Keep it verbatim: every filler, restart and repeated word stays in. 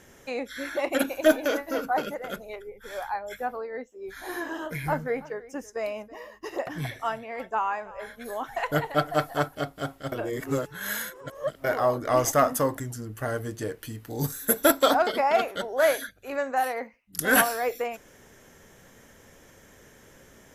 If, even if I didn't need you to, I would definitely receive a free trip to Spain on your dime if you want. I'll, I'll start talking to the private jet people. Okay, wait, even better. All the right thing.